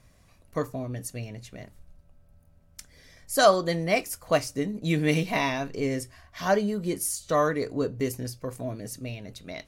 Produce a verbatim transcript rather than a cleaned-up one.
performance management. So the next question you may have is, how do you get started with business performance management?